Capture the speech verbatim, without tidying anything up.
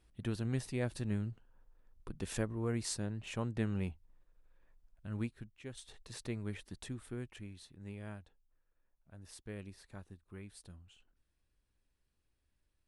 It was a misty afternoon, but the February sun shone dimly, and we could just distinguish the two fir trees in the yard and the sparely scattered gravestones.